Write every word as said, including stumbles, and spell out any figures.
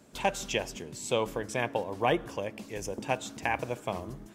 Touch gestures. So for example, a right click is a touch tap of the phone.